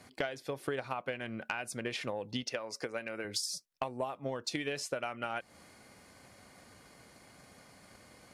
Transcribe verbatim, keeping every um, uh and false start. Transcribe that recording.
guys, feel free to hop in and add some additional details, because I know there's a lot more to this that I'm not